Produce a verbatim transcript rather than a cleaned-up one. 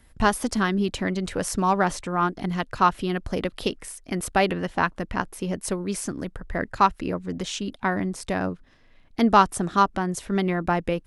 Past the time, he turned into a small restaurant and had coffee and a plate of cakes, in spite of the fact that Patsy had so recently prepared coffee over the sheet iron stove and bought some hot buns from a nearby bakery.